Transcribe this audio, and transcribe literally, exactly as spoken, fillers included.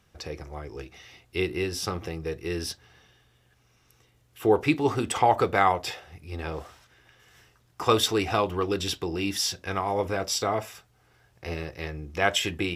taken lightly. It is something that is, for people who talk about, you know, closely held religious beliefs and all of that stuff, and, and that should be